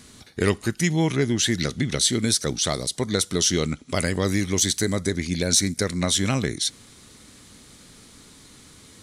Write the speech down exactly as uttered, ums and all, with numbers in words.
El objetivo es reducir las vibraciones causadas por la explosión para evadir los sistemas de vigilancia internacionales.